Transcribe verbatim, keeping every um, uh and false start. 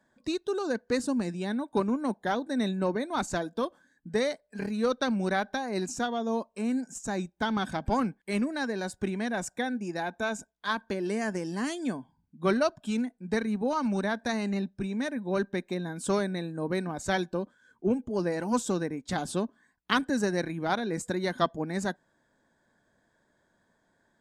Título de peso mediano con un knockout en el noveno asalto de Ryota Murata el sábado en Saitama, Japón, en una de las primeras candidatas a pelea del año. Golovkin derribó a Murata en el primer golpe que lanzó en el noveno asalto, un poderoso derechazo, antes de derribar a la estrella japonesa